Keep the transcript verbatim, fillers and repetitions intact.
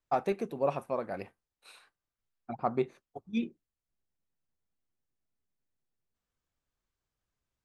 على تيكت وبروح اتفرج عليها. انا حبيت. وفي